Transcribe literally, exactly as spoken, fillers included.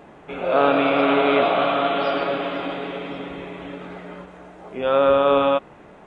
آمين. يا